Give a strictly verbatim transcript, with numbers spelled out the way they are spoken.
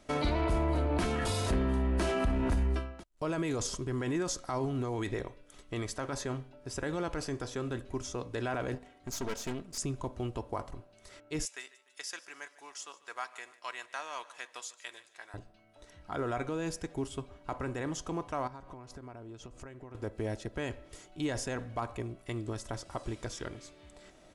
Hola amigos, bienvenidos a un nuevo video. En esta ocasión les traigo la presentación del curso de Laravel en su versión cinco punto cuatro. Este es el primer curso de backend orientado a objetos en el canal. A lo largo de este curso aprenderemos cómo trabajar con este maravilloso framework de P H P y hacer backend en nuestras aplicaciones.